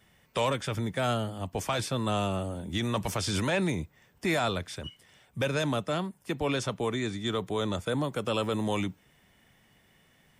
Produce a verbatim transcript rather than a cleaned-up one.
Τώρα ξαφνικά αποφάσισαν να γίνουν αποφασισμένοι. Τι άλλαξε? Μπερδέματα και πολλές απορίες γύρω από ένα θέμα. Καταλαβαίνουμε όλοι